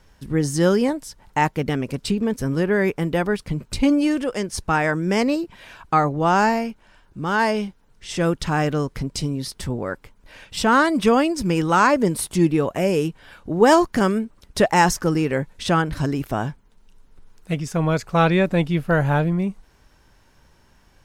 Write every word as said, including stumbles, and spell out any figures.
resilience, academic achievements, and literary endeavors continue to inspire many are why my show title continues to work. Sean joins me live in Studio A. Welcome to Ask a Leader, Sean Khalifa. Thank you so much, Claudia. Thank you for having me.